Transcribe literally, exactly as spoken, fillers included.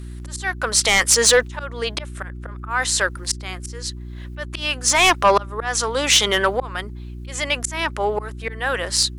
The circumstances are totally different from our circumstances, but the example of resolution in a woman is an example worth your notice.